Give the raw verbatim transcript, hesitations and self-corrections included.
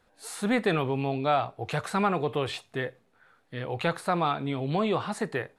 全ての部門がお客様のことを知って、お客様に思いを馳せて